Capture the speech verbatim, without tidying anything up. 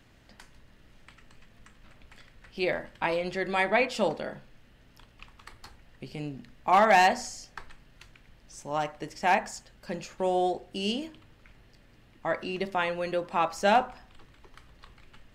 Here, I injured my right shoulder. We can R S, select the text, Control E. Our E-defined window pops up.